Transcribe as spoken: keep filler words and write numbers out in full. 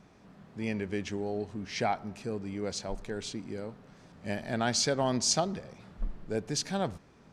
the individual who shot and killed the U S healthcare C E O. And I said on Sunday that this kind of